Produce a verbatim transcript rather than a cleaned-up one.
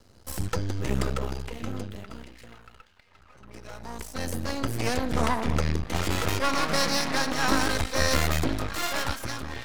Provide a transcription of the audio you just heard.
Mejor que no te vayas. Olvidamos este infierno. Yo no quería engañarte.